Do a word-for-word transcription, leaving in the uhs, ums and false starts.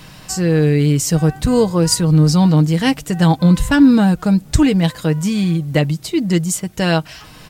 Et ce retour sur nos ondes en direct dans Ondes Femmes, comme tous les mercredis d'habitude de dix-sept heures